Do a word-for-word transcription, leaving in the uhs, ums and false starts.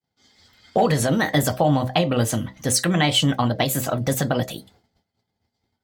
Autism is a form of ableism, discrimination on the basis of disability.